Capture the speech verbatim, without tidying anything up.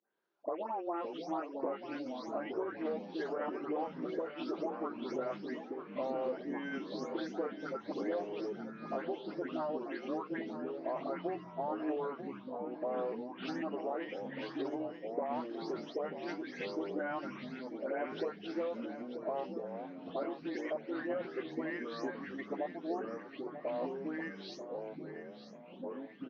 I want to allow you my questions. I encourage you all to stay around because also the questions that one person has asked me uh, is the same question that somebody else did. I hope the technology is working. Uh, I hope on your uh, screen on the right, you see a little box that says questions that you can click down and, and ask questions of. Um, I don't see any up there yet, but please, if you can come up with one, uh, please.